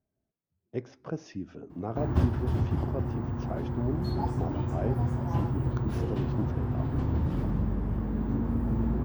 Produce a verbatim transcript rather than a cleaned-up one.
Expressive, narrative, figurative Zeichnungen und Malerei sind ihre künstlerischen Felder.